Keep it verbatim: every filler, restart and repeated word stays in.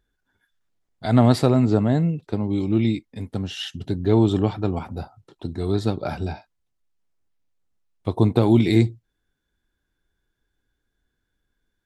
انا مثلا زمان كانوا بيقولوا لي انت مش بتتجوز الواحده لوحدها، انت بتتجوزها باهلها. فكنت اقول ايه؟